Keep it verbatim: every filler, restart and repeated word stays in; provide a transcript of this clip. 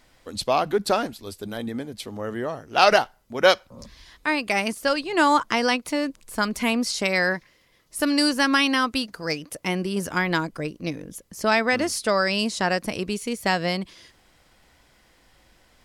and Spa, good times. Less than ninety minutes from wherever you are. Laura, what up? All right, guys. So, you know, I like to sometimes share some news that might not be great, and these are not great news. So I read a story, shout out to A B C seven.